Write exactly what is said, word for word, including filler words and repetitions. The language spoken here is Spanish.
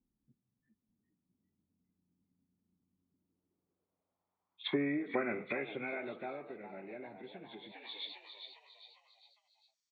Sí, bueno, puede sonar alocado, pero en realidad las empresas necesitan